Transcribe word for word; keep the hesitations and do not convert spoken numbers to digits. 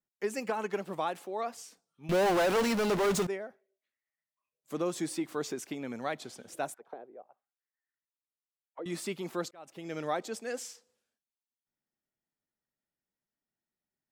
Isn't God going to provide for us more readily than the birds of the air? For those who seek first his kingdom and righteousness. That's the caveat. Are you seeking first God's kingdom and righteousness?